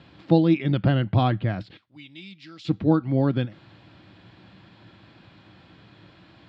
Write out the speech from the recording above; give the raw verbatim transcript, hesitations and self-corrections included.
fully independent podcast. We need your support more than